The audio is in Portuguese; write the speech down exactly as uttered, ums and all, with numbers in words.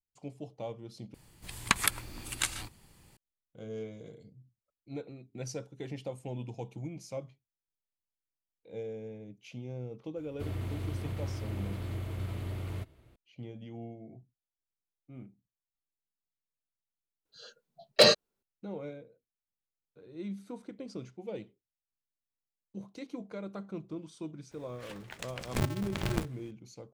desconfortável, assim. É, nessa época que a gente tava falando do Rockwind, sabe? É, tinha toda a galera que tem ostentação, né? Tinha ali o... Hum. Não, é... E eu fiquei pensando, tipo, vai... Por que que o cara tá cantando sobre, sei lá, a, a mina de vermelho, saca?